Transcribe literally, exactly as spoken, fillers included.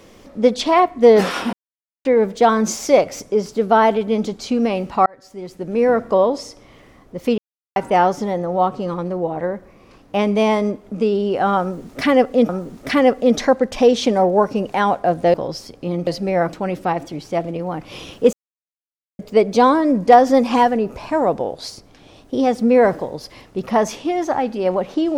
The chap, the chapter of John six is divided into two main parts. There's the miracles, the feeding of five thousand and the walking on the water, and then the um, kind of in, um, kind of interpretation or working out of those in those miracles twenty-five through seventy-one. It's that John doesn't have any parables. He has miracles because his idea, what he